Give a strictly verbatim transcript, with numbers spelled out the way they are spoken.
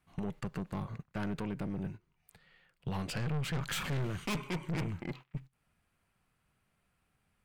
Mutta tota, tää nyt oli tämmönen lanseerausjakso. Kyllä.